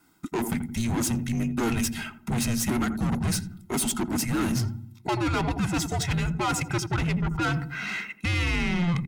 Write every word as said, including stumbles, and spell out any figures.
afectivas, sentimentales, pues sean acordes a sus capacidades. Cuando hablamos de esas funciones básicas, por ejemplo, Frank, eh,